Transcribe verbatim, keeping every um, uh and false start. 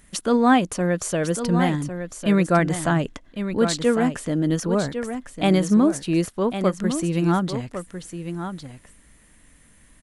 The lights are of service to man in regard to sight, which directs him in his works, and is most useful for perceiving objects.